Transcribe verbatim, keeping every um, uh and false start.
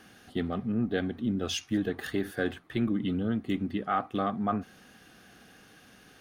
Jemanden, der mit ihnen das Spiel der Krefeld Pinguine gegen die Adler Mannheim